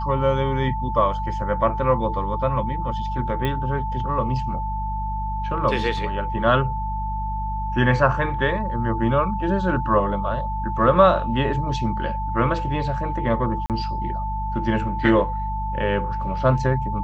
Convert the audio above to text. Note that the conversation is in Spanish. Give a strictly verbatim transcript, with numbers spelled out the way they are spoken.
sueldo de eurodiputados que se reparten los votos, votan lo mismo. Si es que el P P y el P S O E es que son lo mismo. Son lo sí, mismo. Sí, sí. Y al final tiene esa gente, en mi opinión, que ese es el problema, ¿eh? El problema es muy simple. El problema es que tiene esa gente que no cotiza en su vida. Tú tienes un tío, eh, pues como Sánchez, que es un